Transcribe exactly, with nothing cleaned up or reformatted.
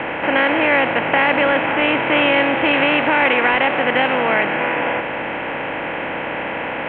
And I'm here at the fabulous C C M T V party right after the Devil Awards.